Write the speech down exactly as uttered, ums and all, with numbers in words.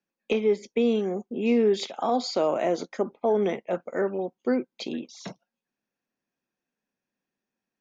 It is being used also as a component of herbal fruit teas.